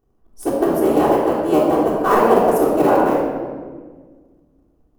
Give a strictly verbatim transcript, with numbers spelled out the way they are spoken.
சுத்தம் செய்யாத கத்தியை தங்கள் கால்களுக்கு சொற்கிறார்கள்.